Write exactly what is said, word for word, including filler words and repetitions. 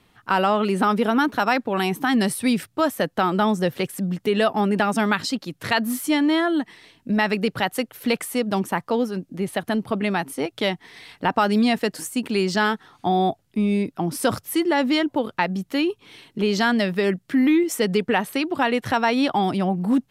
Alors, les environnements de travail, pour l'instant, ne suivent pas cette tendance de flexibilité-là. On est dans un marché qui est traditionnel, mais avec des pratiques flexibles. Donc, ça cause des certaines problématiques. La pandémie a fait aussi que les gens ont, eu, ont sorti de la ville pour habiter. Les gens ne veulent plus se déplacer pour aller travailler. On, ils ont goûté